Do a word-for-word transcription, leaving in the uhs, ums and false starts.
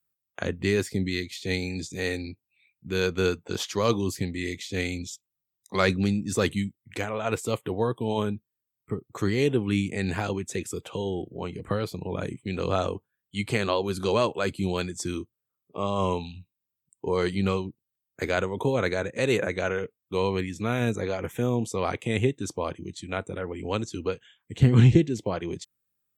ideas can be exchanged and the, the, the struggles can be exchanged. Like when it's like you got a lot of stuff to work on creatively and how it takes a toll on your personal life, you know, how you can't always go out like you wanted to. Um, or, you know, I got to record, I got to edit, I got to go over these lines, I got to film, so I can't hit this party with you. Not that I really wanted to, but I can't really hit this party with you.